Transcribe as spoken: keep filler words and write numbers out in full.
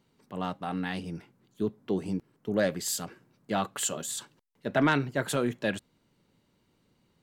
Palataan näihin juttuihin tulevissa jaksoissa. Ja tämän jakson yhteydessä